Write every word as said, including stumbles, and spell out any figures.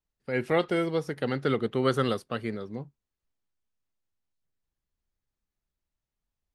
El frontend es básicamente lo que tú ves en las páginas, ¿no?